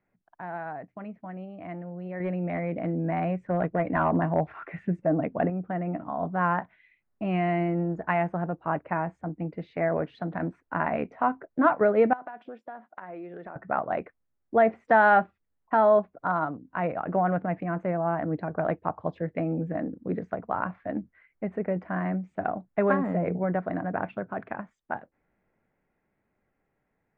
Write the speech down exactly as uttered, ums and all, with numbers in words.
uh, twenty twenty, and we are getting married in May. So like right now, my whole focus has been like wedding planning and all of that. And I also have a podcast, Something to Share, which sometimes I talk not really about bachelor stuff. I usually talk about like life stuff, health. Um, I go on with my fiance a lot, and we talk about like pop culture things, and we just like laugh, and it's a good time. So I wouldn't Hi. say we're definitely not a bachelor podcast, but